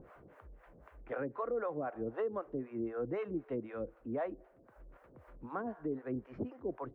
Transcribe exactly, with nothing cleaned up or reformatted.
que recorro los barrios de Montevideo, del interior, y hay más del veinticinco por